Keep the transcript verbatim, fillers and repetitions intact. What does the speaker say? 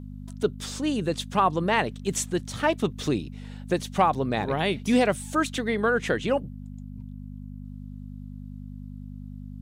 the plea that's problematic. It's the type of plea that's problematic. Right. You had a first-degree murder charge. You don't